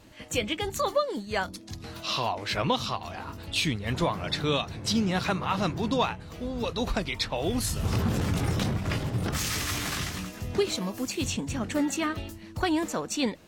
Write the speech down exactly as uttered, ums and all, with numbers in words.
简直跟做梦一样。好什么好呀，去年撞了车，今年还麻烦不断，我都快给愁死了。为什么不去请教专家？欢迎走进